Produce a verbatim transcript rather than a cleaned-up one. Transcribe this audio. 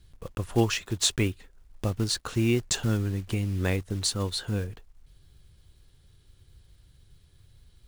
But before she could speak, Bubba's clear tone again made themselves heard.